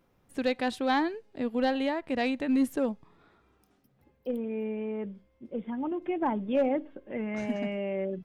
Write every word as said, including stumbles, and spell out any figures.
Zure kasuan, eguraldiak eragiten dizu? E, esango nuke baietz, e,